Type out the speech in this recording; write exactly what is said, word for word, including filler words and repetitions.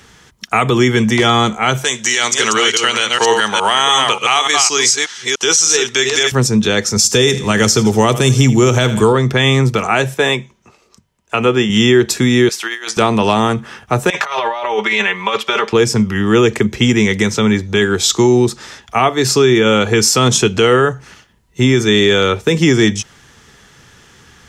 I believe in Deion. I think Deion's going to really turn that program around. But obviously, this is a big difference in Jackson State. Like I said before, I think he will have growing pains. But I think another year, two years, three years down the line, I think Colorado will be in a much better place and be really competing against some of these bigger schools. Obviously, uh, his son Shedeur, he is a, uh, I think he is a